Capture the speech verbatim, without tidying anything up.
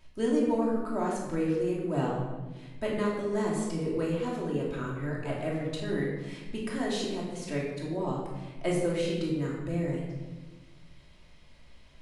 Lily bore her cross bravely and well, but not the less did it weigh heavily upon her at every turn, because she had the strength to walk, as though she did not bear it.